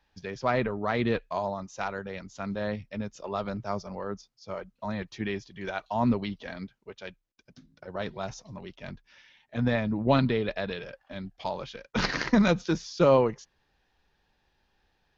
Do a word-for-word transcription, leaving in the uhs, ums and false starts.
Tuesday. So I had to write it all on Saturday and Sunday, and it's eleven thousand words. So I only had two days to do that on the weekend, which I, I write less on the weekend, and then one day to edit it and polish it. And that's just so exciting.